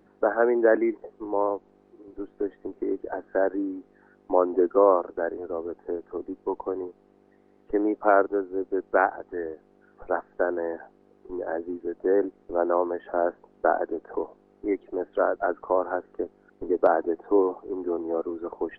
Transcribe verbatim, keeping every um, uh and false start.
به همین دلیل ما دوست داشتیم که یک اثری ماندگار در این رابطه تولید بکنیم که میپردازه به بعد رفتن این عزیز دل و نامش هست بعد تو. یک مصرع از کار هست که میگه بعد تو این دنیا روز خوش